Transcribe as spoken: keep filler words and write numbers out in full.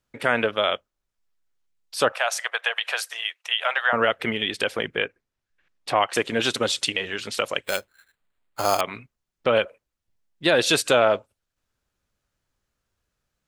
kind of uh sarcastic a bit there because the the underground rap community is definitely a bit toxic. You know, just a bunch of teenagers and stuff like that. Um, but yeah, it's just uh